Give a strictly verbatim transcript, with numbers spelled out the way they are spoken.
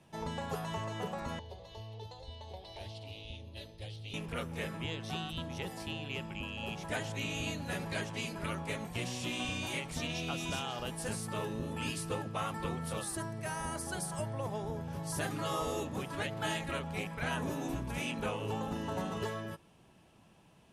Každým krokem věřím, že cíl je blíž. Každým dnem, každým krokem těžší je kříž. A stále cestou blíž stoupám tou, co setká se s oblohou. Se mnou buď veď mé kroky Prahu tvým dolů.